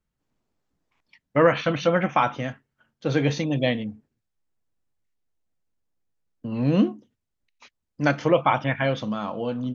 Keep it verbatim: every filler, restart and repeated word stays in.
不是不是，什么什么是法田？这是个新的概念。嗯，那除了法田还有什么啊？我你